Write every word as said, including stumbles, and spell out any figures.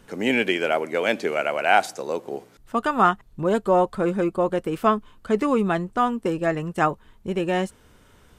community that I would go into it, I would ask the local. 霍金話：每一個佢去過嘅地方，佢都會問當地嘅領袖，你哋嘅